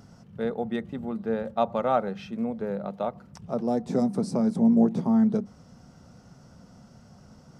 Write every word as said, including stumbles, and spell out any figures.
pe obiectivul de apărare și nu de atac. I'd like to emphasize one more time that